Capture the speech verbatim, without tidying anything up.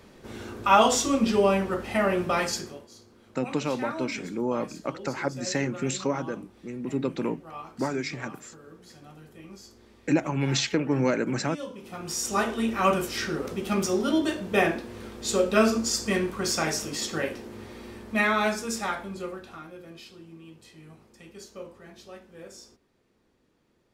I also enjoy repairing bicycles. تلتاشر أربعتاشر اللي هو أكتر حد ساهم في نسخة واحدة من بطولة أبطال واحد وعشرين هدف. لا هم مش كام جون هو مساحات. becomes slightly out of true. It becomes a little bit bent, so it doesn't spin precisely straight. Now, as this happens over time, eventually you need to take a spoke wrench like this